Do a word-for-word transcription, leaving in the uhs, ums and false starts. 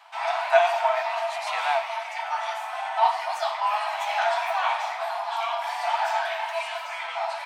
tal como en la sociedad.